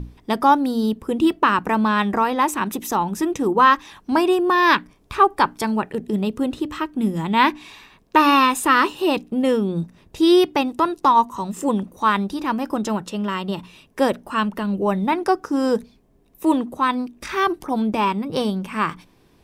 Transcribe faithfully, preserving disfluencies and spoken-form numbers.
แล้วก็มีพื้นที่ป่าประมาณร้อยละสามสิบสองซึ่งถือว่าไม่ได้มากเท่ากับจังหวัดอื่นๆในพื้นที่ภาคเหนือนะแต่สาเหตุหนึ่งที่เป็นต้นตอของฝุ่นควันที่ทำให้คนจังหวัดเชียงรายเนี่ยเกิดความกังวลนั่นก็คือฝุ่นควันข้ามพรมแดนนั่นเองค่ะ